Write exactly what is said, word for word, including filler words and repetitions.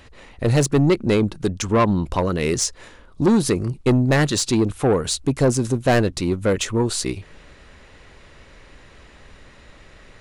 and has been nicknamed the Drum Polonaise, losing in majesty and force because of the vanity of virtuosi.